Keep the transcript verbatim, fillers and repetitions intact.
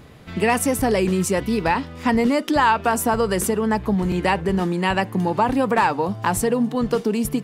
Gracias a la iniciativa, Janenetla ha pasado de ser una comunidad denominada como Barrio Bravo a ser un punto turístico